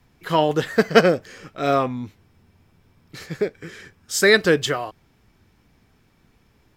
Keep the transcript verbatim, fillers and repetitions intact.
called um, Santa Jaw.